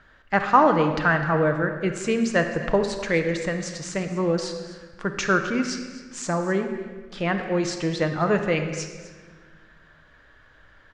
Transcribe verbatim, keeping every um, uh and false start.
At holiday time, however, it seems that the post trader sends to Saint Louis for turkeys, celery, canned oysters, and other things.